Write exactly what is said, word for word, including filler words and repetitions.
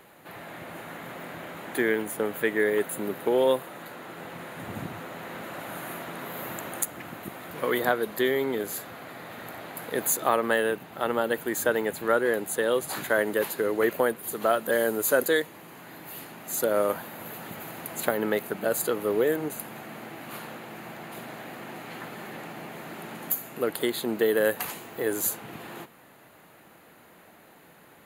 Doing some figure eights in the pool. What we have it doing is it's automated, automatically setting its rudder and sails to try and get to a waypoint that's about there in the center. So it's trying to make the best of the wind. Location data is